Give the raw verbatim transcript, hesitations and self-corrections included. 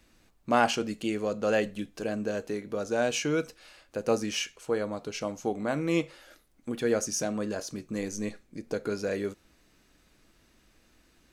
második évaddal együtt rendelték be az elsőt, tehát az is folyamatosan fog menni, úgyhogy azt hiszem, hogy lesz mit nézni itt a közeljövő.